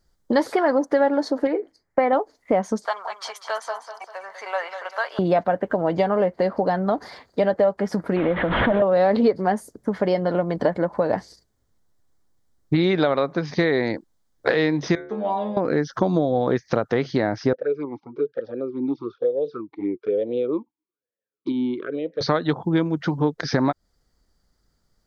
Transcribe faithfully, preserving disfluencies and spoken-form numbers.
No es que me guste verlos sufrir, pero se asustan muy chistosos, entonces sí lo disfruto. Y aparte, como yo no lo estoy jugando, yo no tengo que sufrir eso. Solo veo a alguien más sufriéndolo mientras lo juega. Y la verdad es que en cierto modo es como estrategia, sí atraes a bastantes personas viendo sus juegos, aunque te dé miedo. Y a mí me pasaba, yo jugué mucho un juego que se llama